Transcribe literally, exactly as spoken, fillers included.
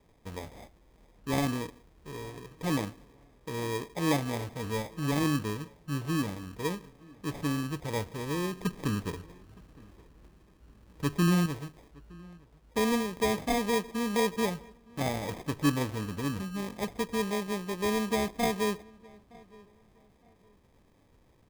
Yani e, tamam e, Allah muhafaza yandı, yüzü yandı, ısının bir tarafı kıpkırmızı. Peki ne olacak? Benim görsel zevkimi bozuyor. Ha, estetiği bozuldu değil mi? Hı hı, estetiği bozuldu. Benim görsel zevkimi